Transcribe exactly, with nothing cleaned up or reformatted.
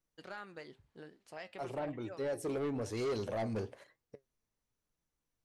El Rumble, ¿sabes qué? El Rumble, te iba a decir lo mismo, sí, el Rumble.